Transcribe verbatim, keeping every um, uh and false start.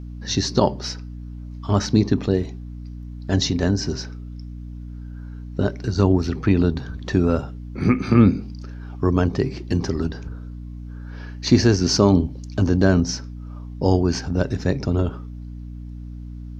She stops, asks me to play, and she dances. That is always a prelude to a romantic interlude. She says the song and the dance always have that effect on her.